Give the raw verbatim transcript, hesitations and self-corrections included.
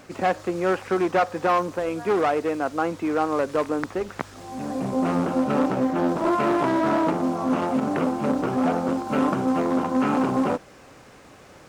Testing yours truly, Doctor Don, saying do ride in at ninety Ronald at Dublin six.